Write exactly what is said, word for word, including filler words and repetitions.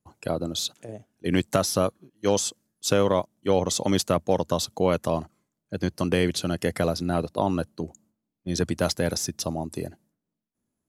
käytännössä. Ei. Eli nyt tässä, jos seura johdossa omistajaportaassa koetaan, että nyt on Davidson ja Kekäläisen näytöt annettu, niin se pitäisi tehdä sitten saman tien.